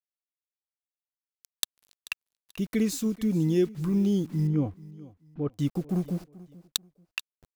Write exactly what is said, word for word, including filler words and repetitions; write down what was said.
Kikili sutu niye bluni nyo moti kukuruku.